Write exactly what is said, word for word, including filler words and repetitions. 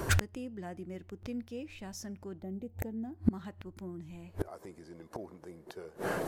राष्ट्रपति Vladimir Putin के शासन को दंडित करना महत्वपूर्ण है। I think is an important thing to